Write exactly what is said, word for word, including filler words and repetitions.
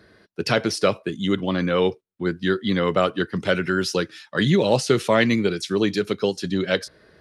the type of stuff that you would want to know with your, you know, about your competitors? Like, are you also finding that it's really difficult to do X